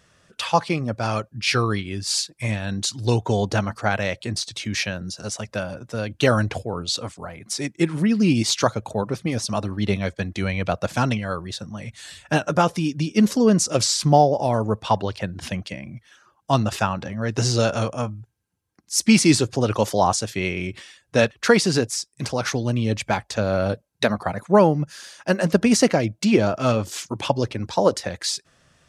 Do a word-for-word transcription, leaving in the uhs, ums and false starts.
talking about juries and local democratic institutions as like the the guarantors of rights, it it really struck a chord with me with some other reading I've been doing about the founding era recently, uh, about the the influence of small r Republican thinking on the founding, right? This is a, a, a species of political philosophy that traces its intellectual lineage back to democratic Rome. And, and the basic idea of Republican politics